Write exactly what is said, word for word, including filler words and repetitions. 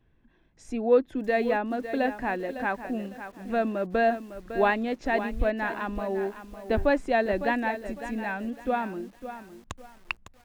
si wotu ɖe yame kple ka le ka kum ve me be wòanye tsaɖiƒe na amewo. Teƒe sia le Ghana titina nutoa me.